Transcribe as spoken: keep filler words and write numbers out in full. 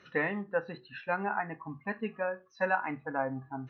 Stellen, dass sich die Schlange eine komplette Gazelle einverleiben kann.